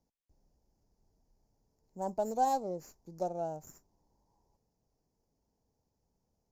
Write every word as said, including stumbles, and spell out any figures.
вам понравилось пидарас